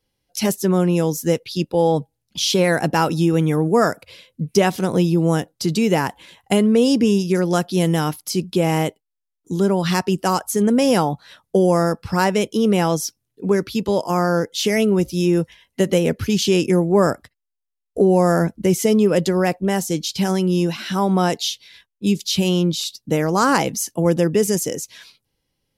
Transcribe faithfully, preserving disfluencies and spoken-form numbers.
testimonials that people share about you and your work. Definitely you want to do that. And maybe you're lucky enough to get little happy thoughts in the mail or private emails where people are sharing with you that they appreciate your work, or they send you a direct message telling you how much you've changed their lives or their businesses.